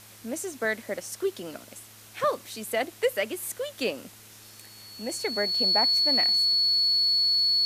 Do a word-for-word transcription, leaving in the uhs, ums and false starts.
Missus Bird heard a squeaking noise. "Help," she said, "this egg is squeaking." Mister Bird came back to the nest.